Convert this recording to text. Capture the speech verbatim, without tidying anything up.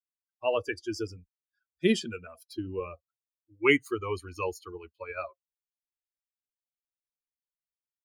politics just isn't patient enough to uh, wait for those results to really play out.